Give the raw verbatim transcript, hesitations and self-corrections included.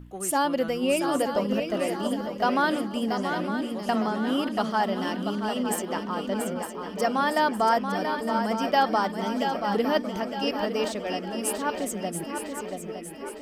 ಸಾವಿರದ ಏಳುನೂರ ತೊಂಬತ್ತರಲ್ಲಿ ಕಮಾಲುದ್ದೀನನನ್ನು ತಮ್ಮ ಮೀರ್ ಬಹಾರನಾಗಿ ನೇಮಿಸಿದ ಆತನು ಜಮಾಲಾಬಾದ್ ಮತ್ತು ಮಜಿದಾಬಾದ್‌ನಲ್ಲಿ ಬೃಹತ್ ಧಕ್ಕೆ ಪ್ರದೇಶಗಳನ್ನು ಸ್ಥಾಪಿಸಿದನು.